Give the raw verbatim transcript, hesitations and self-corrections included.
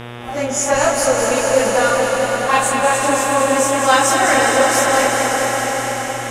Things set up so that we could um, have some practice for Mister Glasser, and it looks like